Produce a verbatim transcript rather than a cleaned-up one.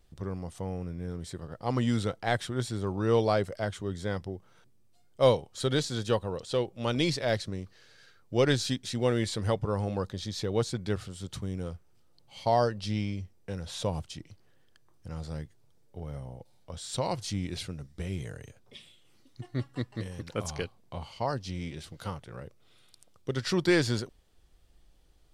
Put it on my phone, and then let me see if I can. I'm going to use an actual, this is a real life actual example. Oh, so this is a joke I wrote. So my niece asked me, what is she, she wanted me some help with her homework, and she said, what's the difference between a hard G and a soft G? And I was like, well, a soft G is from the Bay Area. and That's a, good. A hard G is from Compton, right? But the truth is, is